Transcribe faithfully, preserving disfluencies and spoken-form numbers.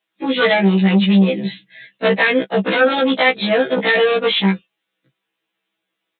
pujarà en els anys vinents. Per tant, el preu de l'habitatge encara ha de baixar.